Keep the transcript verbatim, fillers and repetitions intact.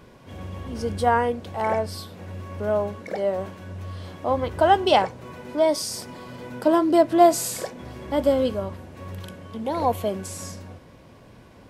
He's a giant ass bro there. Oh my, Columbia, please, Columbia, please. Ah, there we go. No offense.